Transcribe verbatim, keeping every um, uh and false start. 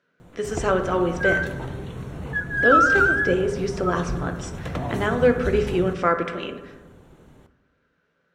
This is how it's always been. Those type of days used to last months, and now they're pretty few and far between.